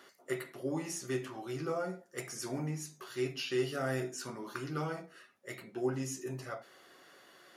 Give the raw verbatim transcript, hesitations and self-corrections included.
Ekbruis veturiloj, eksonis preĝejaj sonoriloj, ekbolis inter.